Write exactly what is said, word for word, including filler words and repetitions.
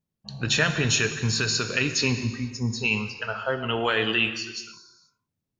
The championship consists of eighteen competing teams in a home and away league system.